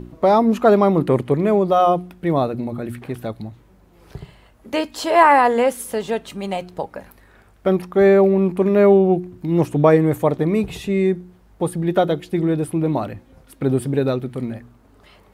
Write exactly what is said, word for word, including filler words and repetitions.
Păi am jucat de mai multe ori turneul, dar prima dată când mă calific este acum. De ce ai ales să joci Midnight Poker? Pentru că e un turneu, nu știu, buy-in-ul e foarte mic și posibilitatea câștigului e destul de mare, spre deosebire de alte turnee.